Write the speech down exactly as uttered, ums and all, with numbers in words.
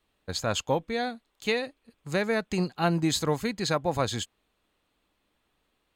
στα Σκόπια και βέβαια την αντιστροφή της απόφασης